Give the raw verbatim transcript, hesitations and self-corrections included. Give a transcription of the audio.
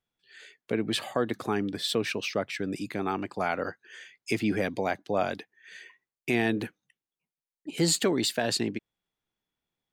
but it was hard to climb the social structure and the economic ladder if you had black blood. And his story is fascinating